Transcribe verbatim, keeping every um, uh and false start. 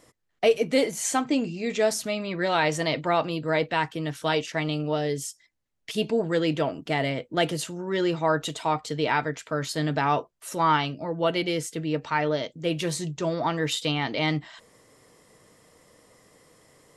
I, this, something you just made me realize, and it brought me right back into flight training, was people really don't get it. Like, it's really hard to talk to the average person about flying or what it is to be a pilot. They just don't understand. And